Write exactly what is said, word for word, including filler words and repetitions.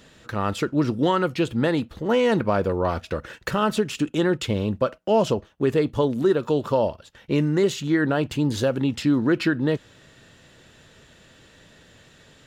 concert was one of just many planned by the rock star, concerts to entertain, but also with a political cause. In this year, nineteen seventy-two, Richard Nixon